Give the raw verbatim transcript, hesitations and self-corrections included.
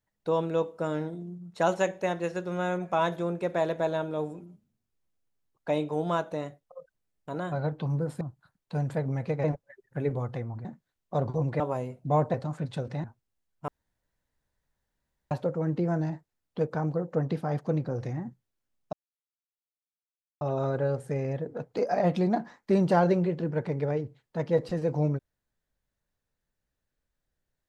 तो हम लोग कं- चल सकते हैं। अब जैसे तुम्हें पाँच जून के पहले पहले हम लोग कहीं घूम आते हैं, है ना। अगर तुम भी फिर, तो इनफैक्ट मैं क्या कहीं लिटरली बहुत टाइम हो गया और घूम के हाँ भाई। बहुत टाइम, तो फिर चलते हैं। हाँ। आज तो ट्वेंटी वन है, तो एक काम करो ट्वेंटी फाइव को निकलते हैं। और फिर एटलीस्ट ना तीन चार दिन की ट्रिप रखेंगे भाई, ताकि अच्छे से घूम